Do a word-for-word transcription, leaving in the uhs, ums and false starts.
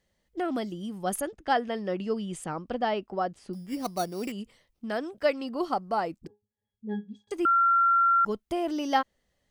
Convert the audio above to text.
ನಮ್ಮಲ್ಲಿ ವಸಂತಕಾಲ್ದಲ್ ನಡ್ಯೋ ಈ ಸಾಂಪ್ರದಾಯಿಕವಾದ್ ಸುಗ್ಗಿ ಹಬ್ಬ ನೋಡಿ ನನ್ ಕಣ್ಣಿಗೂ ಹಬ್ಬ ಆಯ್ತು. ನಂಗಿಷ್ಟ್ ದಿನ ಗೊತ್ತೇ ಇರ್ಲಿಲ್ಲ.